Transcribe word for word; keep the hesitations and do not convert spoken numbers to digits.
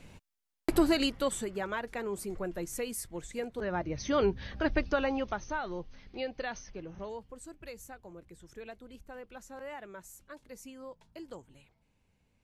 Estos delitos ya marcan un cincuenta y seis por ciento de variación respecto al año pasado, mientras que los robos por sorpresa, como el que sufrió la turista de Plaza de Armas, han crecido el doble.